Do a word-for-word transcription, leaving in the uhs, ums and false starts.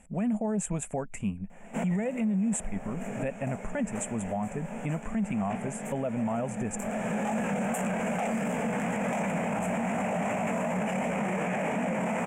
When Horace was fourteen, he read in a newspaper that an apprentice was wanted in a printing office eleven miles distant.